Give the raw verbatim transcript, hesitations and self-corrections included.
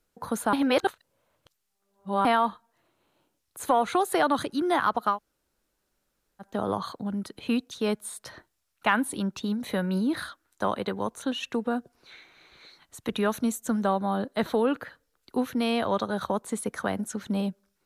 Vorher zwar schon sehr nach innen, aber auch natürlich. Und heute jetzt ganz intim für mich, hier in der Wurzelstube, das Bedürfnis, um da mal eine Folge aufzunehmen oder eine kurze Sequenz aufzunehmen